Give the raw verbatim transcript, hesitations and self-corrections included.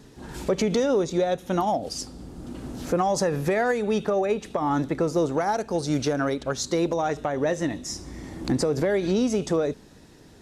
What you do is you add phenols. Phenols have very weak O H bonds because those radicals you generate are stabilized by resonance. And so it's very easy to